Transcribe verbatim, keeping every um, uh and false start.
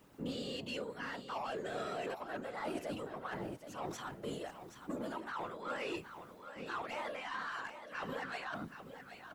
มีดีลงานต่อเลยแล้วก็เป็นไปได้ที่จะอยู่ประมาณสองสามปีอ่ะมึงไม่ต้องเหงาเลยเหงาแน่เลยอ่ะหาเพื่อนไปอ่ะหาเพื่อนไปอ่ะ